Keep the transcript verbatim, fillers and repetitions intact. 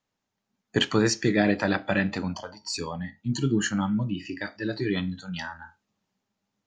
Per poter spiegare tale apparente contraddizione, introduce una modifica della teoria newtoniana.